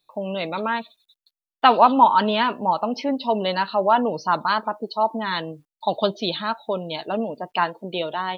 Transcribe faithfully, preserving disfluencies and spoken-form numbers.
คงเหนื่อยมากๆแต่ว่าหมออันเนี้ยหมอต้องชื่นชมเลยนะคะว่าหนูสามารถรับผิดชอบงานของคน สี่ห้า คนเนี่ยแล้วหนูจัดการคนเดียวได้